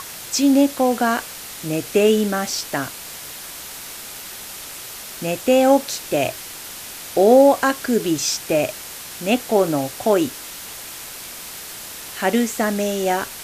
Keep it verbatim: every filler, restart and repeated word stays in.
父猫が寝ていました。寝て起きて、大あくびして猫の恋。春雨や